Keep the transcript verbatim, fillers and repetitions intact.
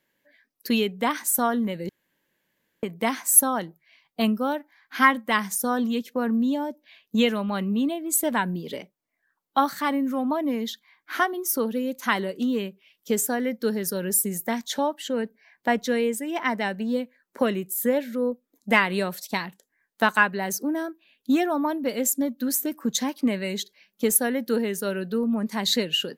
توی ده سال نوشته. ده سال. انگار هر ده سال یک بار میاد یه رمان مینویسه و میره. آخرین رمانش همین سهره طلاییه که سال دو هزار و سیزده چاپ شد و جایزه ادبی پولیتزر رو دریافت کرد و قبل از اونم یه رمان به اسم دوست کوچک نوشت که سال دو هزار و دو منتشر شد.